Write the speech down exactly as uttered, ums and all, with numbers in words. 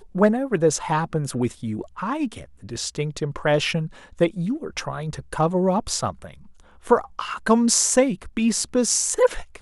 Whenever this happens with you, I get the distinct impression that you are trying to cover up something. For Occam's sake, be specific.